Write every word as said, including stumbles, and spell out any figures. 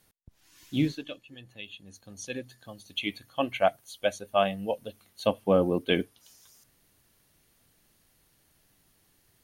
User documentation is considered to constitute a contract specifying what the software will do.